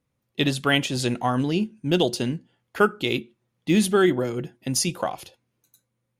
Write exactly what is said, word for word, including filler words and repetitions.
It has branches in Armley, Middleton, Kirkgate, Dewsbury Road and Seacroft.